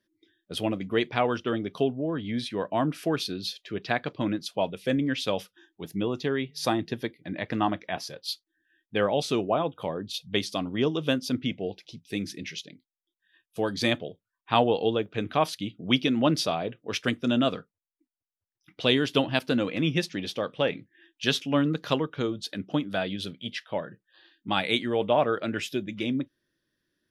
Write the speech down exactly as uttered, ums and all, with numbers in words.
As one of the great powers during the Cold War, use your armed forces to attack opponents while defending yourself with military, scientific, and economic assets. There are also wild cards based on real events and people to keep things interesting. For example, how will Oleg Penkovsky weaken one side or strengthen another? Players don't have to know any history to start playing. Just learn the color codes and point values of each card. My eight-year-old daughter understood the game